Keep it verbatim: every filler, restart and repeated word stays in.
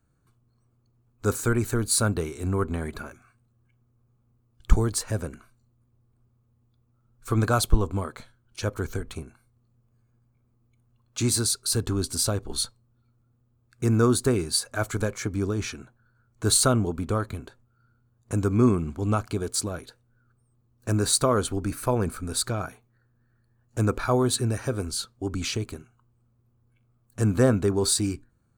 The thirty-third Sunday in Ordinary Time. Towards Heaven. From the Gospel of Mark, chapter thirteen. Jesus said to his disciples, "In those days, after that tribulation, the sun will be darkened, and the moon will not give its light, and the stars will be falling from the sky, and the powers in the heavens will be shaken. And then they will see